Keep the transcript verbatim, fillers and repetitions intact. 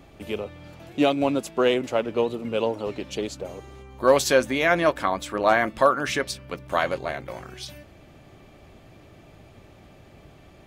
You get a young one that's brave and try to go to the middle, he'll get chased out. Gross says the annual counts rely on partnerships with private landowners.